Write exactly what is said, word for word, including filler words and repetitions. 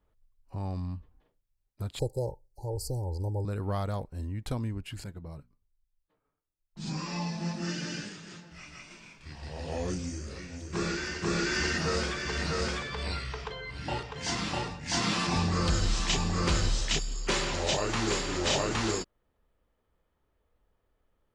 Um, now check out how it sounds, and I'm gonna let it ride out, and you tell me what you think about it. Oh yeah.